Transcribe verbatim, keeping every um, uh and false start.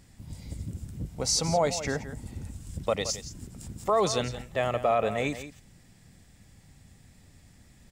with some moisture, but it's frozen down about an eighth.